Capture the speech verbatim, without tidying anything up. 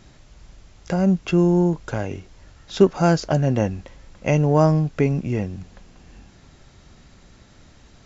Tan Choo Kai Subhas Anandan and Hwang Peng Yuan